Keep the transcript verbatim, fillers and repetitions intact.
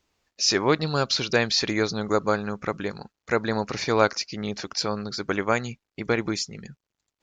Сегодня мы обсуждаем серьезную глобальную проблему — проблему профилактики неинфекционных заболеваний и борьбы с ними.